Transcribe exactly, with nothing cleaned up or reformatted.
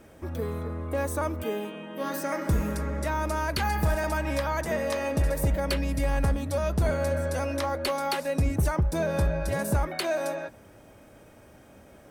Yes, I'm paid. Yes, I'm paid. Yeah, my girl for the money all day. Me sick of me bien and me go crazy. Young black boy, I don't need some pay. Yes, I'm paid.